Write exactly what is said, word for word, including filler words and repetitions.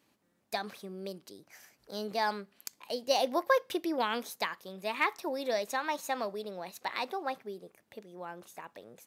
dump humidity. And, um, I, they look like Pippi Longstockings. I have to read it. It's on my summer reading list, but I don't like reading Pippi Longstockings.